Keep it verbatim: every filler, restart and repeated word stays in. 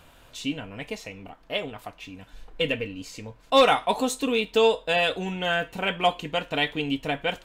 non è che sembra, è una faccina ed è bellissimo. Ora ho costruito eh, un tre blocchi per tre, quindi tre per